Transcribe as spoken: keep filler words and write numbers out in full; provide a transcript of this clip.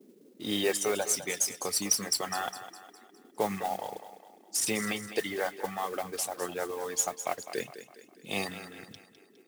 Y esto de la ciberpsicosis me suena como, sí me intriga cómo habrán desarrollado esa parte en,